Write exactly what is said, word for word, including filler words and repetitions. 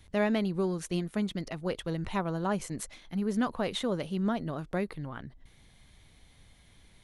There are many rules, the infringement of which will imperil a license, and he was not quite sure that he might not have broken one.